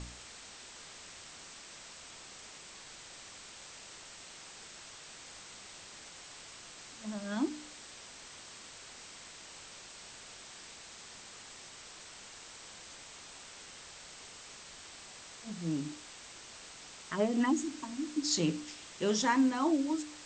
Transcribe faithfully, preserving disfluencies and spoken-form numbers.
Aham. Uhum. Aí, nessa parte, eu já não uso